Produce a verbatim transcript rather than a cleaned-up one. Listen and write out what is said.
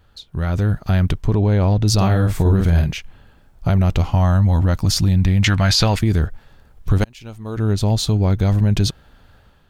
Rather, I am to put away all desire for revenge. I am not to harm or recklessly endanger myself either. Prevention of murder is also why government is